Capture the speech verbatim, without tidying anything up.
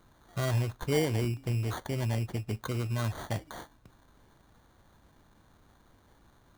I have clearly been discriminated because of my sex.